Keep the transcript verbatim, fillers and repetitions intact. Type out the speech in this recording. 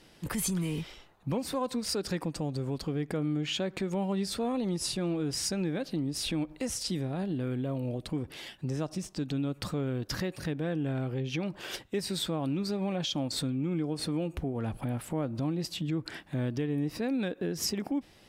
Cousinet. Bonsoir à tous, très content de vous retrouver comme chaque vendredi soir, l'émission Scène ouverte, l'émission estivale, là où on retrouve des artistes de notre très très belle région. Et ce soir, nous avons la chance, nous les recevons pour la première fois dans les studios d'L N F M, c'est le groupe